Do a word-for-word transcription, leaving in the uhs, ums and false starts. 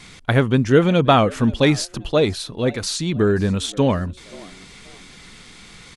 I have been driven about from place to place like a seabird in a storm.